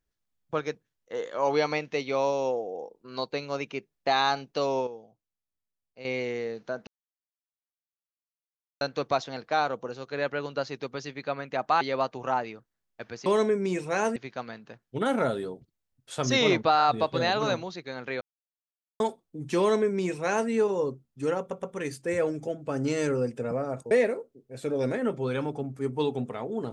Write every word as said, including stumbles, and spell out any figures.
Porque eh, obviamente yo no tengo de que tanto, eh, tanto, tanto espacio en el carro. Por eso quería preguntar si tú específicamente aparte llevas tu radio. Ahora mi, mi radio, Específicamente. una radio. O sea, mi, Sí, bueno, para radio, poner claro, algo de bueno. música en el río. Yo ahora mi, mi radio, yo la papá presté a un compañero del trabajo, pero eso es lo de menos, podríamos, comp- yo puedo comprar una.